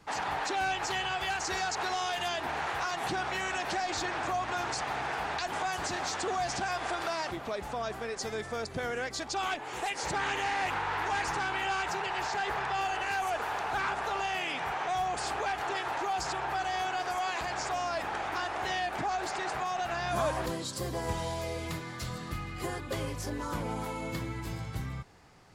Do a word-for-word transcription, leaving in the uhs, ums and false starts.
Turns in Aviasi Jääskeläinen, and communication problems, advantage to West Ham from that. We played five minutes of the first period of extra time. It's tied in. West Ham United in the shape of Marlon Howard have the lead. Oh, swept in cross from Benayoun on the right hand side, and near post is Marlon Howard. I wish today could be tomorrow.